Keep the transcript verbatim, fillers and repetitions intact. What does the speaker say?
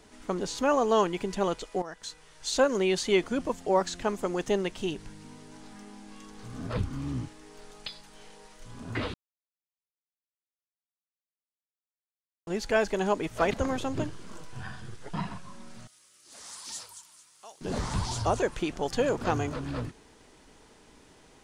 From the smell alone, you can tell it's orcs. Suddenly, you see a group of orcs come from within the keep. Are these guys gonna help me fight them or something? Oh, there's other people too coming.